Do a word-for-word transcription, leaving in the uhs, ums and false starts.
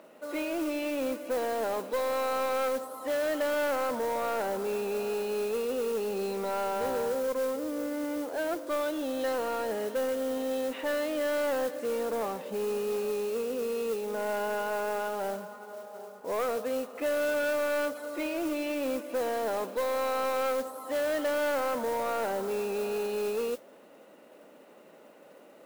فيه فاض السلام عميما نور أطل على الحياة رحيما وبكفه فاض السلام عميما